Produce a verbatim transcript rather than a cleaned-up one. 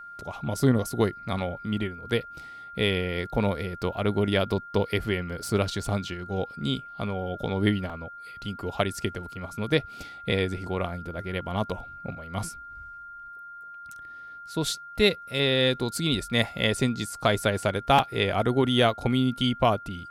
とか、まあそういうのがすごいあの見れるので、えー、この、えーと、アルゴリア .fm スラッシュさんじゅうご に、あのー、このウェビナーのリンクを貼り付けておきますので、えー、ぜひご覧いただければなと思います。そして、えーと、次にですね、えー、先日開催された、えー、アルゴリアコミュニティパーティー